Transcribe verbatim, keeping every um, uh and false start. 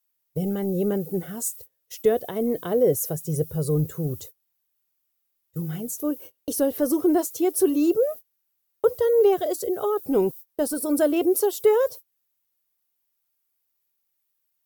Wenn man jemanden hasst, stört einen alles, was diese Person tut. Du meinst wohl, ich soll versuchen, das Tier zu lieben? Und dann wäre es in Ordnung, dass es unser Leben zerstört?